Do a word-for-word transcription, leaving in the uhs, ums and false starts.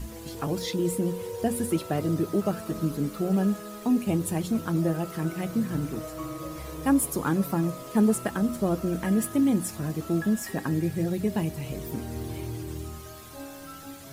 nicht ausschließen, dass es sich bei den beobachteten Symptomen um Kennzeichen anderer Krankheiten handelt. Ganz zu Anfang kann das Beantworten eines Demenzfragebogens für Angehörige weiterhelfen.